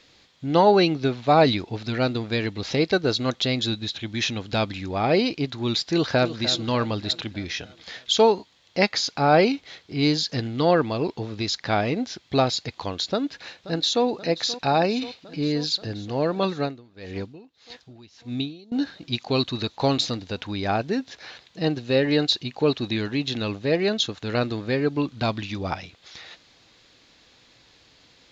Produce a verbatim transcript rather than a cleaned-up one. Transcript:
Knowing the value of the random variable theta does not change the distribution of Wi. It will still have this normal distribution. So xi is a normal of this kind plus a constant, and so xi is a normal random variable with mean equal to the constant that we added and variance equal to the original variance of the random variable Wi.